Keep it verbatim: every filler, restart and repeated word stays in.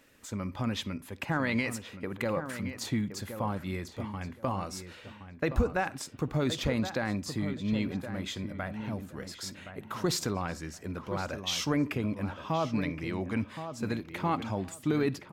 maximum punishment for carrying it, it would go up from two to five years behind bars. They put that proposed change down to new information about health risks. It crystallises in the bladder, shrinking and hardening the organ so that it can't hold fluid